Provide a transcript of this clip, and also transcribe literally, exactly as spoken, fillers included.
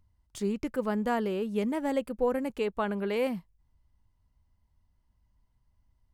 ட்ரீட்டுக்கு வந்தாலே என்ன வேலைக்கு போறன்னு கேப்பானுங்களே.